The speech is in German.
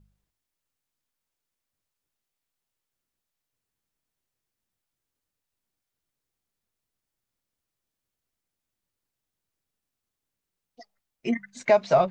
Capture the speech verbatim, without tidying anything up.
Ja, das gab's auch.